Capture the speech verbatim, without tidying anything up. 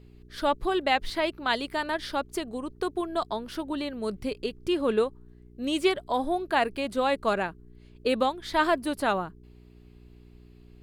সফল ব্যবসায়িক মালিকানার সবচেয়ে গুরুত্বপূর্ণ অংশগুলির মধ্যে একটি হল নিজের অহংকারকে জয় করা এবং সাহায্য চাওয়া।